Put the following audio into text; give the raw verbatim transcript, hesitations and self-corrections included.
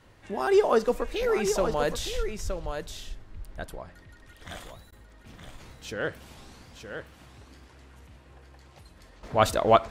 Why do you always go for parry so much? Parry so much. That's why. That's why. Sure. Sure. Watch that. What?